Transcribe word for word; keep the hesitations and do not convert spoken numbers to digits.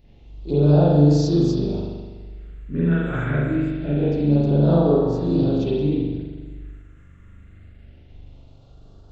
إلى هذه السلسلة من الأحاديث التي نتناول فيها الجديد